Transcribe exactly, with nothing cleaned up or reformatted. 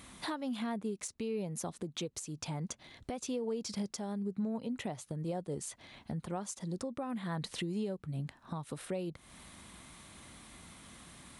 Having had the experience of the gypsy tent, Betty awaited her turn with more interest than the others, and thrust her little brown hand through the opening, half afraid.